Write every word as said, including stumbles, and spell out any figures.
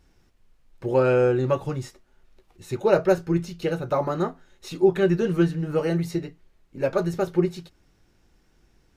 Pour euh, les macronistes. C'est quoi la place politique qui reste à Darmanin si aucun des deux ne veut, ne veut rien lui céder? Il n'a pas d'espace politique.